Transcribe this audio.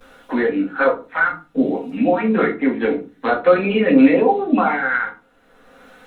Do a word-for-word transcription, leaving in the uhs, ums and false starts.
quyền hợp pháp của mỗi người tiêu dùng. Và tôi nghĩ rằng nếu mà